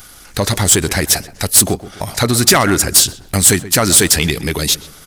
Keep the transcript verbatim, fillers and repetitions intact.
他他怕睡得太沉，他吃过啊，他都是假日才吃，让睡假日睡沉一点没关系。